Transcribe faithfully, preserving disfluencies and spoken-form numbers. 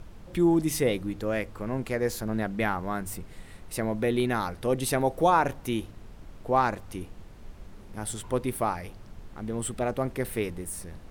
più di seguito, ecco, non che adesso non ne abbiamo, anzi siamo belli in alto. Oggi siamo quarti, quarti ah, su Spotify, abbiamo superato anche Fedez,